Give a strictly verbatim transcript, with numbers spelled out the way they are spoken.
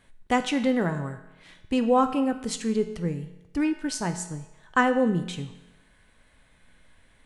That's your dinner hour. Be walking up the street at three. Three precisely. I will meet you.